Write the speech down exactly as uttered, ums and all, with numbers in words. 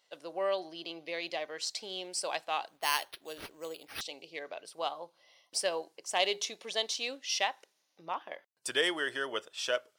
of the world, leading very diverse teams. So I thought that was really interesting to hear about as well. So excited to present to you Shep Maher. Today we're here with Shep